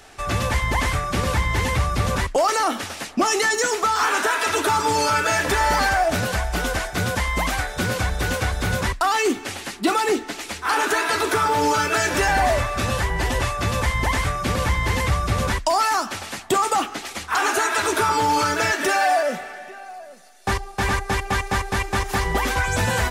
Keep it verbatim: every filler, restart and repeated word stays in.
Ona mwenye nyumba anataka tukamuemete. Ai, jamani, anataka tukamuemete. Oya, toba, anataka tukamuemete.